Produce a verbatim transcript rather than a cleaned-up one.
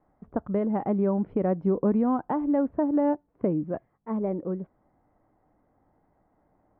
استقبالها اليوم في راديو أوريون. أهلا وسهلا فايزة. أهلا أولو.